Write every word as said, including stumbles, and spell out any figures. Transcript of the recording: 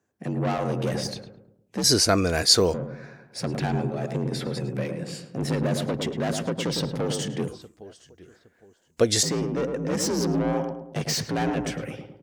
And while the guest, this is something I saw some time ago. I think this was in Vegas, and said that's what you, that's what you're supposed to do. But you see, th- this is more explanatory.